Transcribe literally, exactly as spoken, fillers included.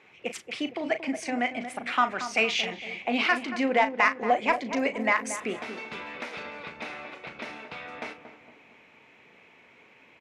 It's people that consume it, and it's the conversation. And you have to do it at that, you have to do it in that speed.